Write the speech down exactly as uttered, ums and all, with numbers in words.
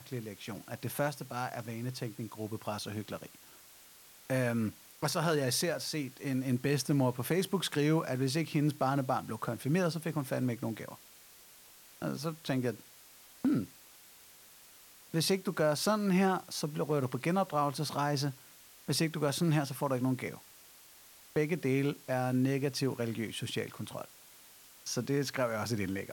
lektion, at det første bare er vanetænkning, gruppepres og hykleri. Øhm, og så havde jeg især set en, en bedstemor på Facebook skrive, at hvis ikke hendes barnebarn blev konfirmeret, så fik hun fandme ikke nogen gaver. Og så tænkte jeg, hmm, hvis ikke du gør sådan her, så rører du på genopdragelsesrejse. Hvis ikke du gør sådan her, så får du ikke nogen gave. Begge dele er negativ religiøs social kontrol. Så det skrev jeg også et indlæg